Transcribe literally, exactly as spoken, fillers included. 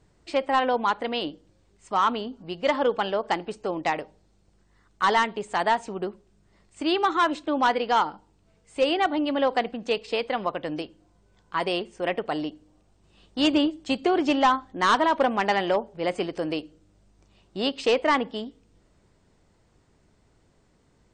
క్షేత్రాలలో మాత్రమే స్వామి విగ్రహ రూపంలో కనిపిస్తూ ఉంటాడు. అలాంటి సదాశివుడు శ్రీ మహావిష్ణువు మాదిరిగా శయన భంగిమలో కనిపించే క్షేత్రం ఒకటుంది. అదే సురటుపల్లి. ఇది చిత్తూరు జిల్లా నాగలాపురం మండలంలో విలసిల్లుతుంది. ఈ క్షేత్రానికి